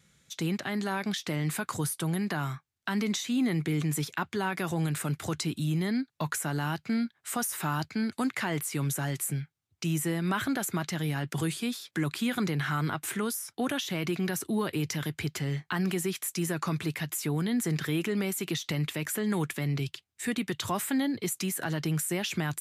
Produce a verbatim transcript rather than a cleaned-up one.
Stehenteinlagen stellen Verkrustungen dar. An den Schienen bilden sich Ablagerungen von Proteinen, Oxalaten, Phosphaten und Calciumsalzen. Diese machen das Material brüchig, blockieren den Harnabfluss oder schädigen das Ureterepitel. Angesichts dieser Komplikationen sind regelmäßige Stentwechsel notwendig. Für die Betroffenen ist dies allerdings sehr schmerzhaft.